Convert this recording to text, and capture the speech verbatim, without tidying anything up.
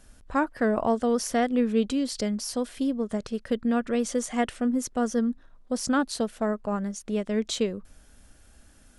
Parker, although sadly reduced and so feeble that he could not raise his head from his bosom, was not so far gone as the other two.